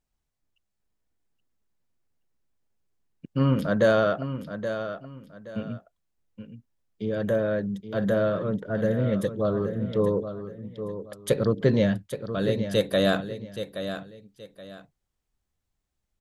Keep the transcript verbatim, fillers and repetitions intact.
Hmm, ada hmm, ada hmm, ada mm, mm, iya ada iya ada ada ada ada ini ya jadwal ada ini ya untuk jadwal untuk cek rutin ya. cek rutin Paling ya cek kayak paling cek kayak cek kayak